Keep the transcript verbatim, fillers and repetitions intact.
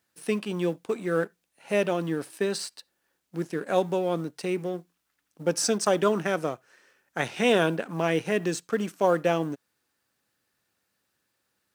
thinking you'll put your head on your fist with your elbow on the table. But since I don't have a, a hand, my head is pretty far down.